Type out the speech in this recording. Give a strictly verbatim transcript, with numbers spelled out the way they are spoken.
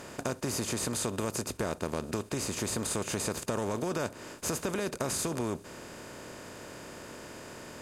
от тысяча семьсот двадцать пятого до тысяча семьсот шестьдесят второго года составляет особую